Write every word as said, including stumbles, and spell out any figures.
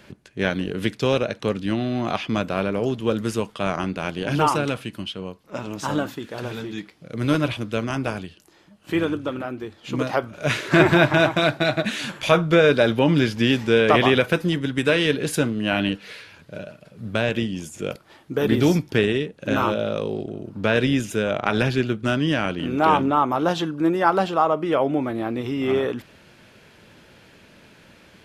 يعني فيكتور أكورديون، أحمد على العود، والبزق عند علي. أهلا وسهلا نعم. فيكم شباب. أهلا وسهلا. أهلا فيك. أهلا فيك. من وين رح نبدأ؟ من عند علي. فينا نبدأ من عندي. شو ما... بتحب؟ بحب الألبوم الجديد يلي لفتني بالبداية الاسم، يعني باريز باريز بدون بي. نعم. وباريز على اللهجة اللبنانية علي. نعم نعم على اللهجة اللبنانية، على اللهجة العربية عموما، يعني هي آه.